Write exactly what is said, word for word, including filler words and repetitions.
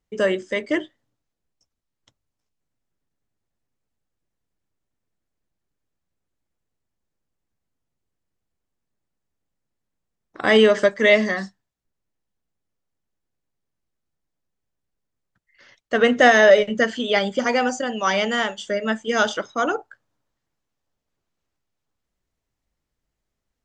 طيب فاكر؟ ايوه فاكراها. طب انت انت في يعني في حاجة مثلا معينة مش فاهمة فيها اشرحها لك؟